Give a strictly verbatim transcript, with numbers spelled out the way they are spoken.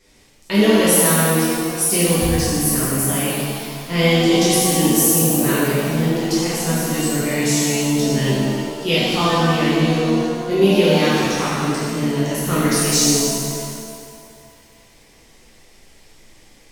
I know what a sound, stable person sounds like, and it just didn't seem that way for him. The text messages were very strange, and then he had called me. I knew immediately after talking to him that this conversation